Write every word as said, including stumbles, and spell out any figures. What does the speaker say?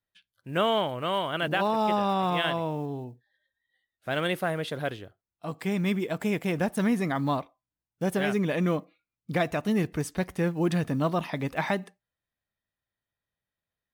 نو نو انا داخل كده يعني فانا ماني فاهم ايش الهرجه. اوكي ميبي اوكي اوكي ذاتس اميزنج عمار ذاتس اميزنج لانه قاعد تعطيني البرسبكتيف وجهه النظر حقت احد